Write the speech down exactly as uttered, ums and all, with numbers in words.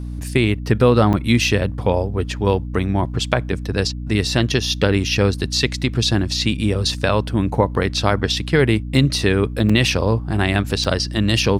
feed, to build on what you shared, Paul, which will bring more perspective to this, the Accenture study shows that sixty percent of C E Os fail to incorporate cybersecurity into initial, and I emphasize initial,